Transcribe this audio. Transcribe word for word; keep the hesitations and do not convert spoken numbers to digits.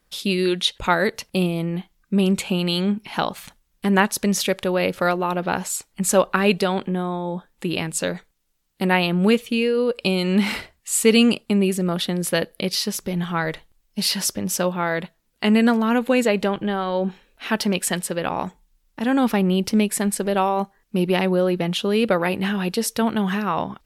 huge part in maintaining health. And that's been stripped away for a lot of us. And so I don't know the answer. And I am with you in sitting in these emotions that it's just been hard. It's just been so hard. And in a lot of ways, I don't know how to make sense of it all. I don't know if I need to make sense of it all. Maybe I will eventually, but right now I just don't know how.